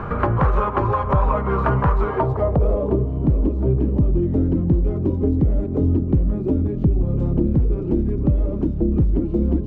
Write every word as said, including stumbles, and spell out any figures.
Глаза была бала без эмоций и скандалов. Последней воды гоня, мы готовы к этому. Время залечило раны, это же неправда. Расскажи,